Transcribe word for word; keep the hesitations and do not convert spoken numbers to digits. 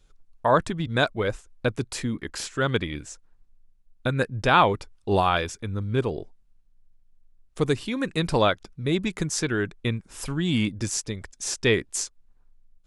are to be met with at the two extremities, and that doubt lies in the middle. For the human intellect may be considered in three distinct states: